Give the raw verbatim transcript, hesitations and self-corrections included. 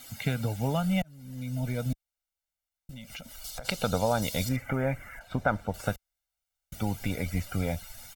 Aké dovolanie? Mimoriadne niečo. Takéto dovolanie existuje. Sú tam v podstate tu existuje